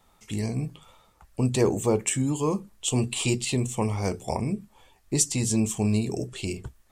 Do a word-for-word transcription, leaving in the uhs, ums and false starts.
spielen und der Ouvertüre zum Käthchen von Heilbronn ist die Sinfonie op.